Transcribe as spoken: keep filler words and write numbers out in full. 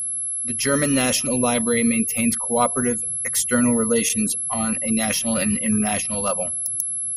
The German National Library maintains cooperative external relations on a national and international level.